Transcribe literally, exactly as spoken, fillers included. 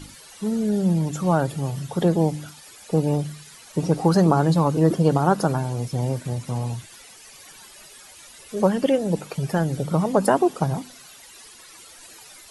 음 좋아요, 좋아요. 그리고 되게 요새 고생 많으셔 가지고 일 되게 많았잖아요, 요새. 그래서 한번 해 드리는 것도 괜찮은데 그럼 한번 짜 볼까요?